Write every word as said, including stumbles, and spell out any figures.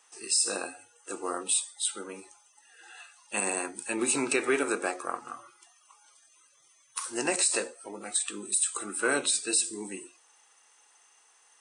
is uh, the worms swimming. Um, and we can get rid of the background now. The next step I would like to do is to convert this movie